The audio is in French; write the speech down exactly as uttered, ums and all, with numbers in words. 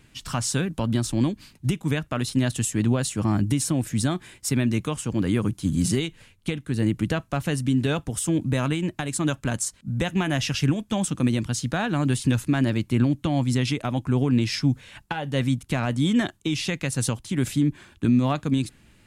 Strasse, elle porte bien son nom, découverte par le cinéaste suédois sur un descent au fusain. Ces mêmes décors seront d'ailleurs utilisés quelques années plus tard par Fassbinder pour son Berlin Alexanderplatz. Bergman a cherché longtemps son comédien principal. Hein. Dustin Hoffman avait été longtemps envisagé avant que le rôle n'échoue à David Carradine. Échec à sa sortie, le film demeura comme une